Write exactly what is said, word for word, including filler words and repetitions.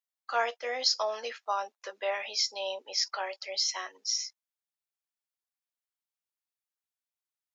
Carter's only font to bear his name is Carter Sans.